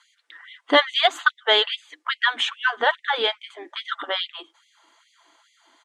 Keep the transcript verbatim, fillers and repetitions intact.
Tamedyazt taqbaylit tewwi-d amecwar d alqayan di tmetti taqbaylit.